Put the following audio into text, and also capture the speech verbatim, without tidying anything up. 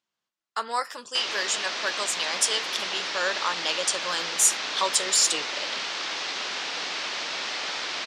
A more complete version of Pirkle's narrative can be heard on Negativland's Helter Stupid.